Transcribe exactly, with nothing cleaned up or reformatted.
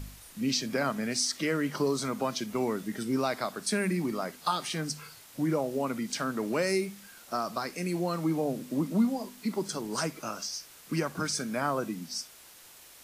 niching down, man. It's scary closing a bunch of doors because we like opportunity, we like options. We don't want to be turned away uh, by anyone. We want, we, we want people to like us. We are personalities.